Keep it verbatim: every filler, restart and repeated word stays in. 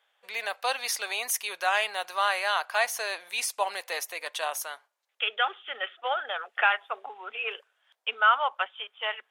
Bili na prvi slovenski oddaji na dva ja. Kaj se vi spomnite iz tega časa? Kaj dosti se ne spomnim, kaj smo govorili. Imamo pa sicer